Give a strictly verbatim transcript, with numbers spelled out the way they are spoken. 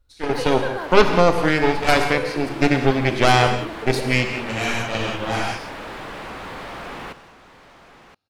So, so first of all, three of those guys did a really good job this week.